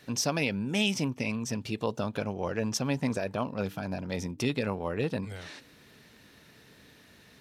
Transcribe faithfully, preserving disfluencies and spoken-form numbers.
And so many amazing things and people don't get awarded. And so many things I don't really find that amazing do get awarded. And yeah.